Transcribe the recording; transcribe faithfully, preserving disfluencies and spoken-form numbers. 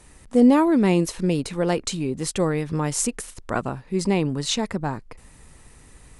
There now remains for me to relate to you the story of my sixth brother, whose name was Schacabac.